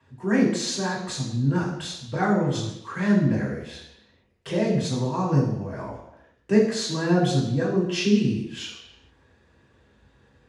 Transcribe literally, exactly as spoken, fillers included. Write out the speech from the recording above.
Great sacks of nuts, barrels of cranberries, kegs of olive oil, thick slabs of yellow cheese.